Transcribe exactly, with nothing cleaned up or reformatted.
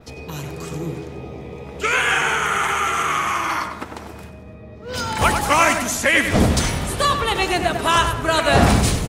Our crew. I tried to save you! Stop living in the past, brother!